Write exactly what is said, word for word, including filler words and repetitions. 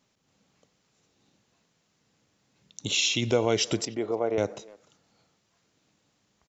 ищи давай что тебе говорят